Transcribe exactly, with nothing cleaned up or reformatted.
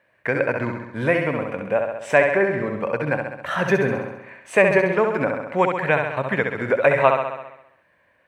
ꯀꯜ ꯑꯗꯨ ꯂꯩꯕ ꯃꯇꯝꯗ ꯁꯥꯏꯀꯜ ꯌꯣꯟꯕ ꯑꯗꯨꯅ ꯊꯥꯖꯗꯅ ꯁꯦꯟꯖꯪ ꯂꯧꯗꯨꯅ ꯄꯣꯠ ꯈꯔ ꯍꯥꯞꯄꯤꯔꯛꯄꯗꯨꯗ ꯑꯩꯍꯥꯛ